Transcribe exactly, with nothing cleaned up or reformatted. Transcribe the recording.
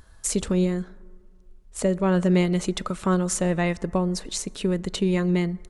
Citoyen, said one of the men as he took a final survey of the bonds which secured the two young men.